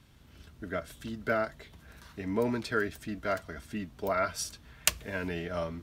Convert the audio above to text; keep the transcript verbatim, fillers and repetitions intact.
We've got feedback, a momentary feedback like a feed blast, and a um,